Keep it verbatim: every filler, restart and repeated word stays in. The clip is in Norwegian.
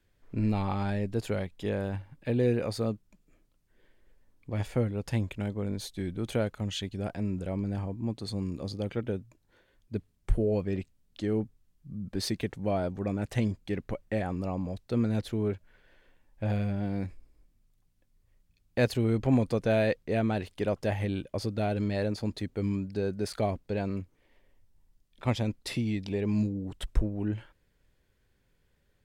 Nei, det tror jeg ikke. Eller, altså, hva jeg føler og tenker når jeg går inn i studio, tror jeg kanskje ikke det har endret, men jeg har på en måte sånn, altså det er klart det, det påvirker jo b- sikkert hva jeg, hvordan jeg tenker på en eller annen måte, men jeg tror, eh, jeg tror jo på en måte at jeg, jeg merker at jeg hell, altså det er mer en sånn type, m- det, det skaper en, kanskje en tydeligere motpol